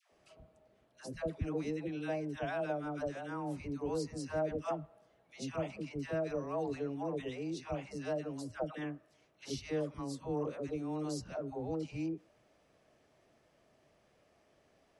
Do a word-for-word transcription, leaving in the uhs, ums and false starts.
نستكمل بإذن الله تعالى ما بدأناه في دروس سابقة من شرح كتاب الروض المربع شرح زاد المستقنع للشيخ منصور بن يونس البهوتي